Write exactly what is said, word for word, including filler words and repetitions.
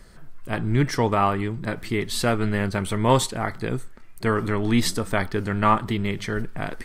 At neutral value, at pH seven, the enzymes are most active. They're, they're least affected. They're not denatured at